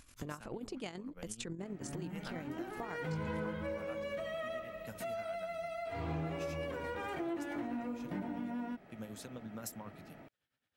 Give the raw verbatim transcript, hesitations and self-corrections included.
And off it went again, its tremendous leap carrying it far. بما يسمى بالماس ماركتينج.